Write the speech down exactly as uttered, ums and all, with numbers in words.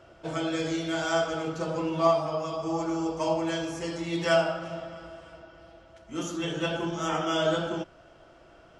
أيها الذين آمنوا اتقوا الله وقولوا قولا سديدا يصلح لكم أعمالكم